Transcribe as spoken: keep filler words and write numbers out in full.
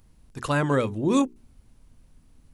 The clamor of whoop